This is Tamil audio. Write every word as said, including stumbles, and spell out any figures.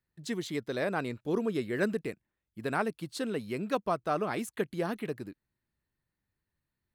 ஃபிரிட்ஜ் விஷயத்துல நான் என் பொறுமைய இழந்துட்டேன், இதனால கிச்சன்ல எங்க பார்த்தாலும் ஐஸ் கட்டியா கிடக்குது.